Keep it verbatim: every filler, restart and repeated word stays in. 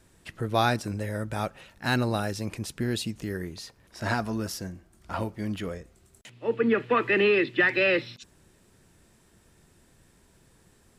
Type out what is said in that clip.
She provides in there about analyzing conspiracy theories. So have a listen. I hope you enjoy it. Open your fucking ears, jackass.